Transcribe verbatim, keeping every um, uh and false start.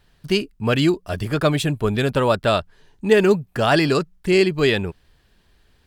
తి మరియు అధిక కమిషన్ పొందిన తరువాత నేను గాలిలో తేలిపోయాను.